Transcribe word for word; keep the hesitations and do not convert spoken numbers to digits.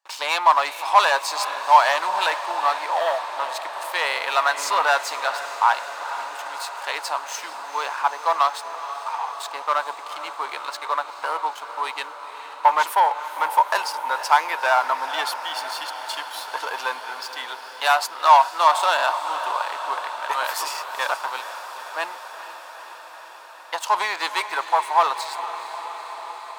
reklamer, når I forholder jer til sådan, når jeg er nu heller ikke god nok i år, når vi skal på ferie, eller man sidder der og tænker sådan, ej, okay, nu skal vi til Kreta om syv uger, jeg har det godt nok sådan, skal jeg godt nok have bikini på igen, eller skal jeg godt nok have badebukser på igen? Og man får, man får altid den der tanke der, når man lige har spist sin sidste chips, eller et eller andet den stil. Ja, sådan, nå, nå, så er jeg, nu du er jeg, du er ikke, men nu er jeg sådan, ja, tak farvel. Men jeg tror virkelig, det er vigtigt at prøve at forholde sig til sådan,